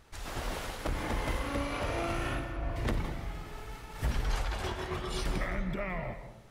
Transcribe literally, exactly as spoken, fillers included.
Stand down.